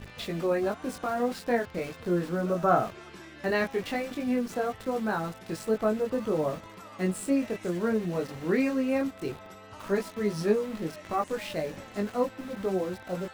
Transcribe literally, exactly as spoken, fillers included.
going up the spiral staircase to his room above, and after changing himself to a mouse to slip under the door and see that the room was really empty, Chris resumed his proper shape and opened the doors of the